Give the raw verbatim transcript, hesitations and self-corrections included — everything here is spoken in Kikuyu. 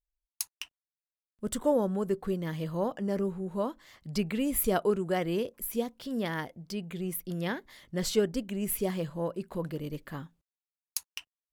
Utuko wa umuthi kwina heho na ruhuho, degrees ya urugari cia kinya degrees inya, nacio degrees ya heho ikongerereka.